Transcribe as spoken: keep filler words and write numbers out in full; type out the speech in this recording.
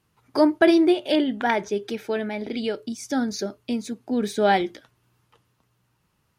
Comprende el valle que forma el río Isonzo en su curso alto.